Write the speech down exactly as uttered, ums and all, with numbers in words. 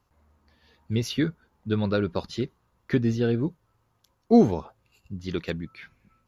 Messieurs, demanda le portier, que désirez-vous? Ouvre, dit le cabuc.